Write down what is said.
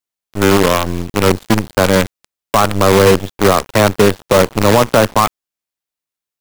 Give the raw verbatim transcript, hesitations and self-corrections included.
through, um, you know, the student center, finding my way just throughout campus. But, you know, once I find